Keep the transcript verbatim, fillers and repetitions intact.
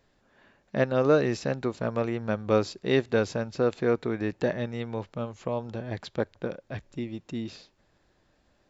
an alert is sent to family members if the sensors fail to detect any movement from the expected activities